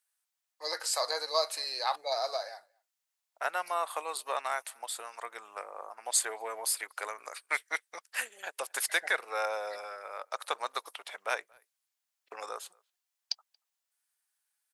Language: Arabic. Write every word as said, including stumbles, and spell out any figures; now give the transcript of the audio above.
بقول لك السعودية دلوقتي عاملة قلق يعني. انا ما خلاص بقى، انا قاعد في مصر، انا راجل، انا مصري وابويا مصري والكلام ده. طب تفتكر آه، اكتر مادة كنت بتحبها ايه في المدرسة؟